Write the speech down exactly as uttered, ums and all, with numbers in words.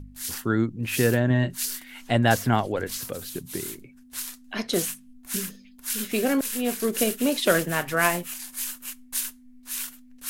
fruit and shit in it, and that's not what it's supposed to be. I just, if you're gonna make me a fruitcake, make sure it's not dry.